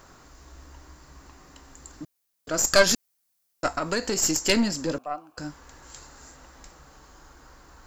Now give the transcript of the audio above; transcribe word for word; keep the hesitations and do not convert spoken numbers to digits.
Расскажи об этой системе Сбербанка.